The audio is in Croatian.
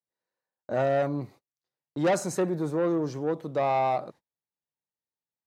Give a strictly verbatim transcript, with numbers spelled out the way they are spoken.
Um, ja sam sebi dozvolio u životu da